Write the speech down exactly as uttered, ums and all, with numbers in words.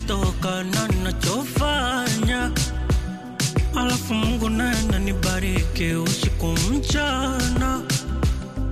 toka na nachofanya, alafu Mungu naye ananibariki usiku mchana.